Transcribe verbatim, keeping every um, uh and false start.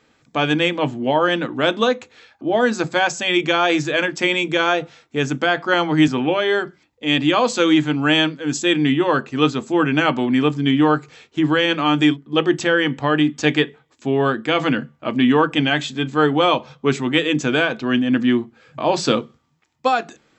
by the name of Warren Redlich. Warren's a fascinating guy. He's an entertaining guy. He has a background where he's a lawyer, and he also even ran in the state of New York. He lives in Florida now, but when he lived in New York, he ran on the Libertarian Party ticket for governor of New York and actually did very well, which we'll get into that during the interview also. But